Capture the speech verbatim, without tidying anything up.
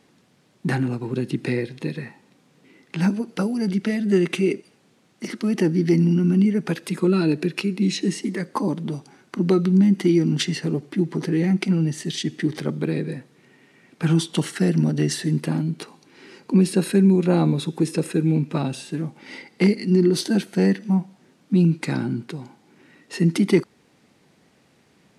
danno la paura di perdere. La paura di perdere che il poeta vive in una maniera particolare, perché dice sì, d'accordo, probabilmente io non ci sarò più, potrei anche non esserci più tra breve, però sto fermo adesso intanto, come sta fermo un ramo, su cui sta fermo un passero, e nello star fermo mi incanto. Sentite